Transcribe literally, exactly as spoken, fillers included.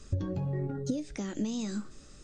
You've got mail.